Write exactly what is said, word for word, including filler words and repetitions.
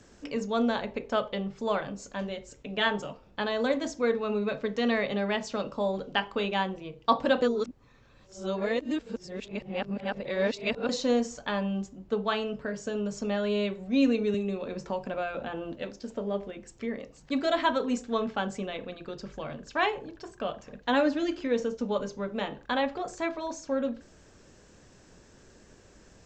is one that I picked up in Florence, and it's ganzo. And I learned this word when we went for dinner in a restaurant called Da Quei Ganzi. I'll put up a little delicious, and the wine person, the sommelier, really, really knew what he was talking about, and it was just a lovely experience. You've got to have at least one fancy night when you go to Florence, right? You've just got to. And I was really curious as to what this word meant, and I've got several sort of